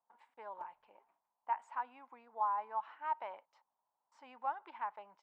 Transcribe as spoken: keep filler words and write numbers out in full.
feel like it. That's how you rewire your habit. So you won't be having to